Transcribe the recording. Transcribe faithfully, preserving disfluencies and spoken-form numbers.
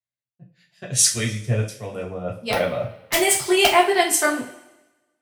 Squeezing tenants for all their worth. Yeah. Forever. And there's clear evidence from